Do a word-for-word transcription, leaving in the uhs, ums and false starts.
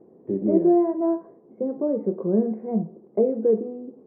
对对啊，那 Singapore is a Korean trend. Everybody